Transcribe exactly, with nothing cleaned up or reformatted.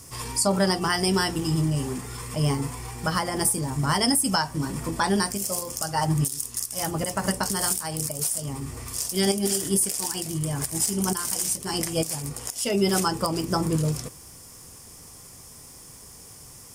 Sobrang nagmahal na yung mga bilihin ngayon. Ayan, bahala na sila. Bahala na si Batman kung paano natin to pag-anuhin. Ayan, mag-repack-repack na lang tayo guys. Ayan, yun na lang yung naiisip kong idea. Kung sino man nakakaisip ng idea dyan, share nyo naman, comment down below.